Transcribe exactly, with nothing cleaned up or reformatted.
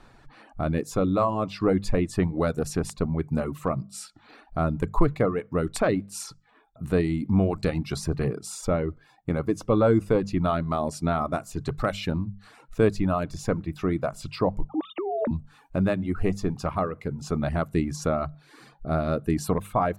And it's a large rotating weather system with no fronts. And the quicker it rotates, the more dangerous it is. So, you know, if it's below thirty-nine miles an hour, that's a depression. thirty-nine to seventy-three, that's a tropical. And then you hit into hurricanes, and they have these uh, uh, these sort of five